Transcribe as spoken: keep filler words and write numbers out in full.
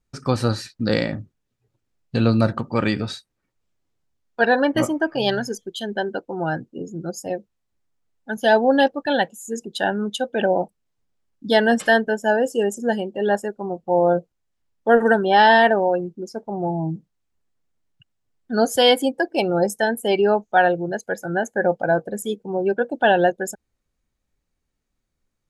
cosas de, de los narcocorridos. Pues realmente Ah, siento que ya no se escuchan tanto como antes, no sé. O sea, hubo una época en la que sí se escuchaban mucho, pero ya no es tanto, ¿sabes? Y a veces la gente lo hace como por, por bromear o incluso como, no sé, siento que no es tan serio para algunas personas, pero para otras sí, como yo creo que para las personas